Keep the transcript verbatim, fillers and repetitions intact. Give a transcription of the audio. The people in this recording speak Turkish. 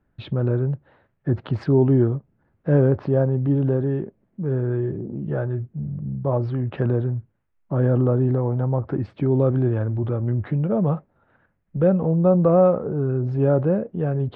gelişmelerin etkisi oluyor. Evet, yani birileri e, yani bazı ülkelerin ayarlarıyla oynamak da istiyor olabilir. Yani bu da mümkündür ama ben ondan daha e, ziyade yani